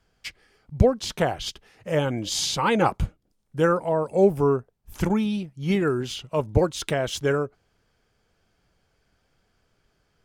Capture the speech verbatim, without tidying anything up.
Sportscast and sign up. There are over three years of Sportscast there.